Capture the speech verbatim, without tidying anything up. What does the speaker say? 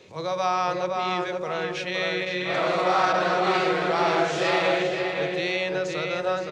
भगवानपि विप्रशे तेन सदनं